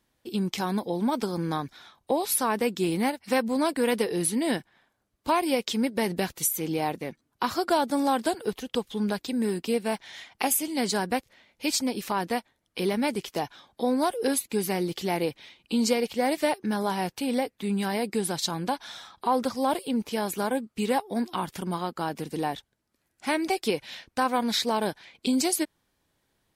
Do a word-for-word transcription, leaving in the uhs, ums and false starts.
imkanı olmadığından o sadə geyinər və buna görə də özünü pariya kimi bədbəxt hiss eləyərdi. Axı qadınlardan ötürü toplumdakı mövqe və əsl nəcabət heç nə ifadə eləmədikdə, onlar öz gözəllikləri, incəlikləri və məlahəti ilə dünyaya göz açanda aldıqları imtiyazları birə on artırmağa qadirdilər. Həm də ki, davranışları, incə